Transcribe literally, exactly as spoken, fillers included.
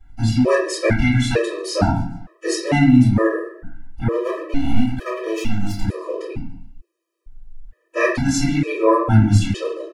When the spectator said to himself, "This man means murder," there will never be any combination of this difficulty. Back to the city of New York by Mister Tilden.